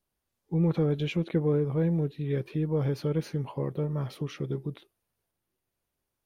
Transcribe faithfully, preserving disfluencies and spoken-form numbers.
او متوجه شد که واحدهای مدیریتی با حصار سیم خاردار محصور شده بود.